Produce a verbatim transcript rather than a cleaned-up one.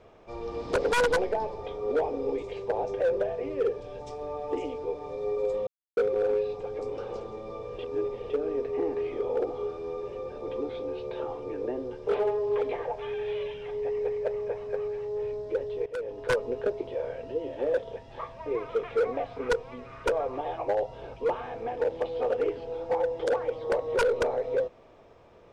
But the boy's only got one weak spot, and that is the eagle. I stuck him. A giant anthill that would loosen his tongue, and then I got him. Got your hand caught in the cookie jar, didn't you? Hey, take care messing with you dumb animal. My mental facilities are twice what yours are.